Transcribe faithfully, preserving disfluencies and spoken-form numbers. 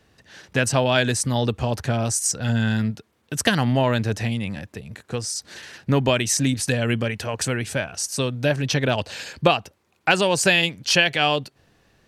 That's how I listen to all the podcasts, and it's kind of more entertaining, I think, because nobody sleeps there, everybody talks very fast. So definitely check it out. But as I was saying, check out